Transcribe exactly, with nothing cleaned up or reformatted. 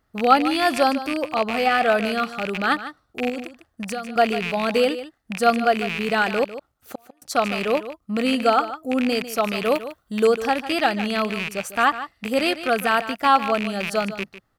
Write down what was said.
वन्यजन्तु अभयारण्यहरूमा उद, जङ्गली बँदेल, जङ्गली बिरालो, फल चमेरो, मृग, उड्ने चमेरो, लोथर्के र न्याउरी जस्ता धेरै प्रजातिका वन्यजन्तु